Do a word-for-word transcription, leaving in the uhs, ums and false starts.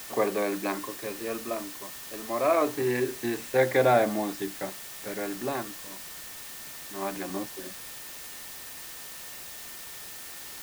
recuerdo del blanco, que hacía el blanco. El morado sí, sí sé que era de música, pero el blanco, no, yo no sé.